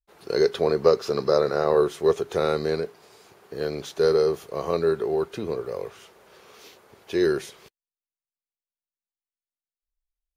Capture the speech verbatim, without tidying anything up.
I got twenty bucks and about an hour's worth of time in it instead of a hundred or two hundred dollars. Cheers.